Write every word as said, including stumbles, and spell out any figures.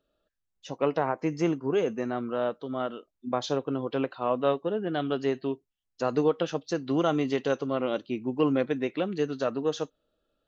সকালটা হাতিরঝিল ঘুরে দেন আমরা তোমার বাসার ওখানে হোটেলে খাওয়া দাওয়া করে দেন আমরা যেহেতু জাদুঘরটা সবচেয়ে দূর, আমি যেটা তোমার আর কি গুগল ম্যাপে দেখলাম, যেহেতু জাদুঘর